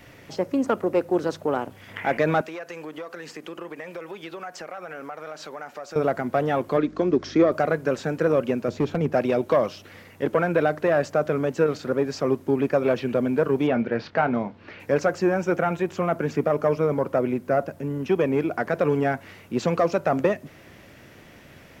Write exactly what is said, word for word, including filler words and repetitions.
Fins al proper curs escolar. Aquest matí ha tingut lloc a l'Institut Rubinenc del Bulli d'una xerrada en el marc de la segona fase de la campanya Alcohòlic Conducció a càrrec del Centre d'Orientació Sanitària al Cos. El ponent de l'acte ha estat el metge del Servei de Salut Pública de l'Ajuntament de Rubí, Andrés Cano. Els accidents de trànsit són la principal causa de mortalitat juvenil a Catalunya i són causa també